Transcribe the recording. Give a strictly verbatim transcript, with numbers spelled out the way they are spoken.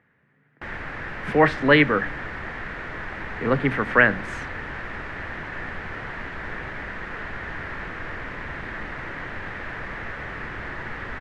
Forced labor. You're looking for friends.